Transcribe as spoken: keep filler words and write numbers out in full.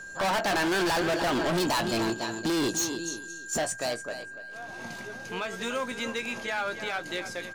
कहता ना लाल बटन वही दाब देंगे, प्लीज सब्सक्राइब करें। मजदूरों की जिंदगी क्या होती है आप देख सकते हैं।